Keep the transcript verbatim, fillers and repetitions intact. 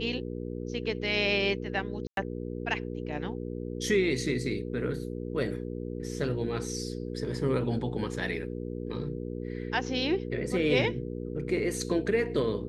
skill sí que te, te da mucha práctica, ¿no? Sí, sí, sí, pero es, bueno, es algo más, se me hace algo un poco más árido, ¿no? ¿Ah, sí? ¿Por sí, qué? Porque es concreto.